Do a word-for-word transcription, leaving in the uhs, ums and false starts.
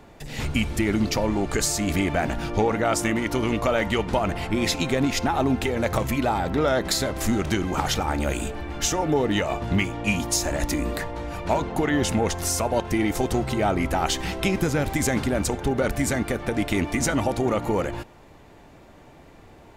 Itt élünk Csallóköz szívében, horgászni mi tudunk a legjobban, és igenis nálunk élnek a világ legszebb fürdőruhás lányai. Somorja, mi így szeretünk. Akkor és most szabadtéri fotókiállítás kétezer-tizenkilenc október tizenkettedikén tizenhat órakor